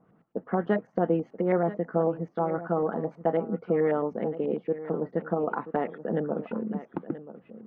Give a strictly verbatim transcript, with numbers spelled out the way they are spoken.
The project studies theoretical, historical, and aesthetic materials engaged with political affects and emotions.